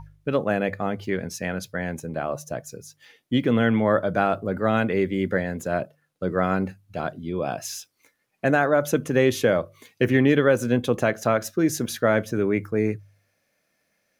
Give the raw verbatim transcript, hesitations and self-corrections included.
Mid-Atlantic, OnCue, and Sanus brands in Dallas, Texas. You can learn more about Legrand A V brands at legrand dot U S. And that wraps up today's show. If you're new to Residential Tech Talks, please subscribe to the weekly